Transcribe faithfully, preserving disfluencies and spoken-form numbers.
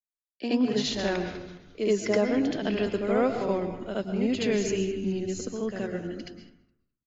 Englishtown is governed under the Borough form of New Jersey municipal government.